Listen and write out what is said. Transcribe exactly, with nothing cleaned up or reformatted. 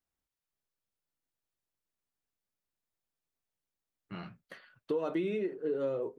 हम्म। तो अभी अ,